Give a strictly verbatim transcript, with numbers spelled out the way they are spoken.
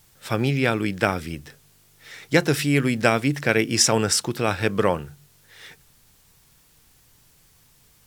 Familia lui David. Iată fiii lui David care i s-au născut la Hebron.